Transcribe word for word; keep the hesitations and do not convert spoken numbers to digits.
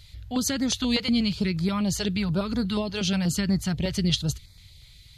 U sedištu Ujedinjenih regiona Srbije u Beogradu održana je sednica predsjedništva